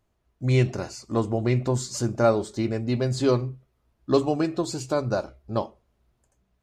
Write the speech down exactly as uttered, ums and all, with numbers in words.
Mientras los momentos centrados tienen dimensión, los momentos estándar no.